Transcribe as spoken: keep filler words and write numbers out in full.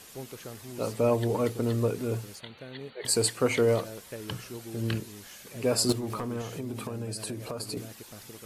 that valve will open and let the excess pressure out, and gases will come out in between these two plastic